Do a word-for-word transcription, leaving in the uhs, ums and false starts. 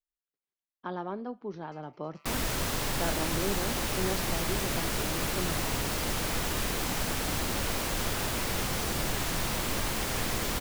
A la banda oposada a la porta, darrere, unes cases de pensionats funeràries.